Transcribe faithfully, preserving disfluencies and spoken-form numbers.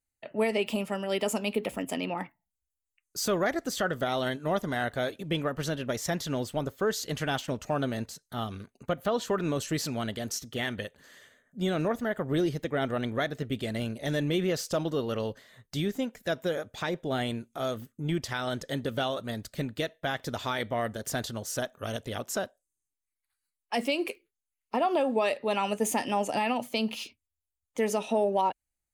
where they came from really doesn't make a difference anymore. So right at the start of Valorant, North America, being represented by Sentinels, won the first international tournament, um, but fell short in the most recent one against Gambit. You know, North America really hit the ground running right at the beginning, and then maybe has stumbled a little. Do you think that the pipeline of new talent and development can get back to the high bar that Sentinels set right at the outset? I think, I don't know what went on with the Sentinels, and I don't think there's a whole lot